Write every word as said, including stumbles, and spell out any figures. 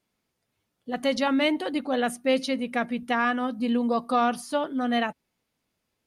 L'atteggiamento di quella specie di capitano di lungo corso non era